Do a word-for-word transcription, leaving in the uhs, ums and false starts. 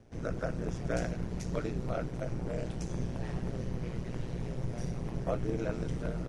that understand what is what and uh, how do you understand?